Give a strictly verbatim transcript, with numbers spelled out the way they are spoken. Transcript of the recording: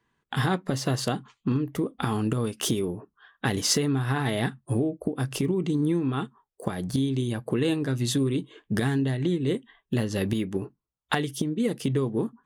Hapa sasa mtu aondoe kiu. Alisema haya huku akirudi nyuma kwa ajili ya kulenga vizuri ganda lile la zabibu. Alikimbia kidogo